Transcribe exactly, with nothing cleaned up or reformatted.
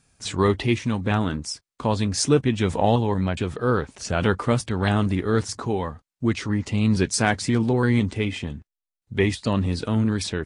Earth's rotational balance, causing slippage of all or much of Earth's outer crust around the Earth's core, which retains its axial orientation. Based on his own research,